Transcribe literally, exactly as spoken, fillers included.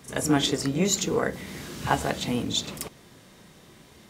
as much as you used to, or how's that changed?